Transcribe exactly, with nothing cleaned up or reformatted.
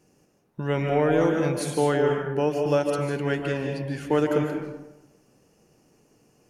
Remorial and Sawyer both left Midway Games before the completion.